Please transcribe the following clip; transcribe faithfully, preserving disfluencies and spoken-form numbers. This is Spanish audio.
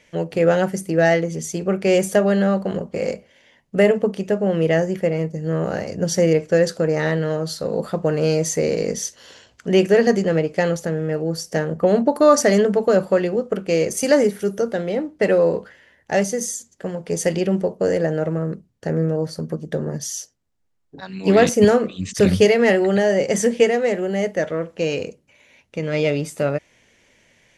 como que van a festivales y así, porque está bueno como que ver un poquito como miradas diferentes, ¿no? Eh, No sé, directores coreanos o japoneses, directores latinoamericanos también me gustan, como un poco saliendo un poco de Hollywood, porque sí las disfruto también, pero a veces como que salir un poco de la norma también me gusta un poquito más. Están Igual muy si no, mainstream. sugiéreme alguna de, sugiéreme alguna de terror que, que no haya visto, a ver.